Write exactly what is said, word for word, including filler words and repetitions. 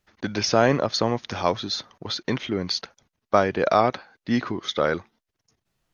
The design of some of the houses was influenced by the Art Deco style.